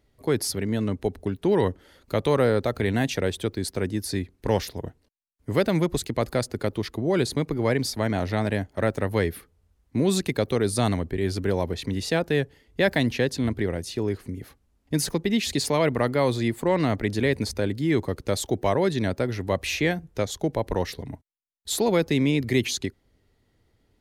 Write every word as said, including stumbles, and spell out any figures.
какую-то современную поп-культуру, которая так или иначе растет из традиций прошлого. В этом выпуске подкаста «Катушка Уоллес» мы поговорим с вами о жанре ретро-вейв, музыки, которая заново переизобрела восьмидесятые и окончательно превратила их в миф. Энциклопедический словарь Брагауза и Ефрона определяет ностальгию как тоску по родине, а также вообще тоску по прошлому. Слово это имеет греческий